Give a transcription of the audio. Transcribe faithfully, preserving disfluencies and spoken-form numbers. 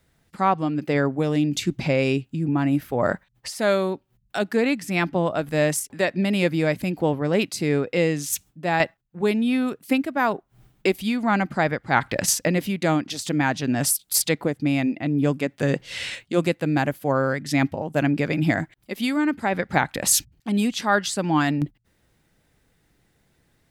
problem that they are willing to pay you money for. So a good example of this that many of you, I think, will relate to is that when you think about if you run a private practice, and if you don't, just imagine this, stick with me and, and you'll get the you'll get the metaphor or example that I'm giving here. If you run a private practice and you charge someone